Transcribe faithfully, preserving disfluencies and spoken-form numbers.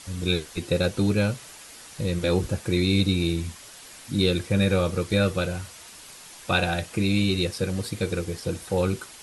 de literatura. Eh, me gusta escribir y, y el género apropiado para, para escribir y hacer música creo que es el folk.